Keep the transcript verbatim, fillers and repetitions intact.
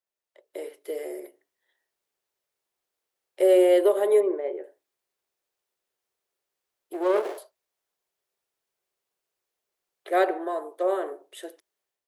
Este, eh, dos años y medio. ¿Y vos? Claro, un montón. Yo